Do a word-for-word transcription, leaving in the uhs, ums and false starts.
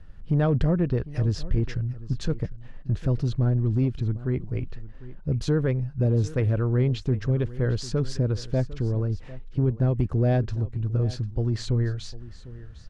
He now darted it at his patron, who took it, and felt his mind relieved of a great weight, observing that as they had arranged their joint affairs so satisfactorily, he would now be glad to look into those of Bully Sawyer's.